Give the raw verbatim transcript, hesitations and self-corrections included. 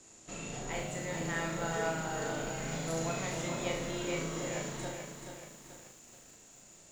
I didn't have uh, the one hundred yen needed to, to